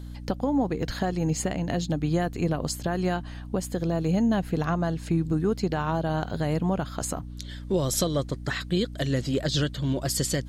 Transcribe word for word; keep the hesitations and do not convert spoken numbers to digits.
تقوم بإدخال نساء أجنبيات إلى أستراليا واستغلالهن في العمل في بيوت دعارة غير مرخصة. وسلط التحقيق الذي أجرته مؤسسات